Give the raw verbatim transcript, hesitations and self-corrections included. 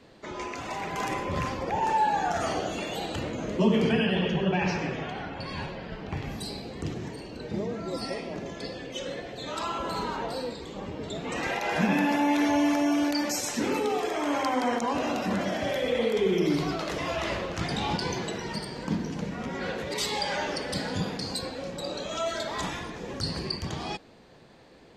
Logan Benedict for the basket.